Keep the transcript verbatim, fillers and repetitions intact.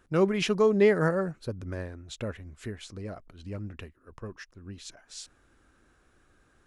"Nobody shall go near her," said the man, starting fiercely up as the undertaker approached the recess.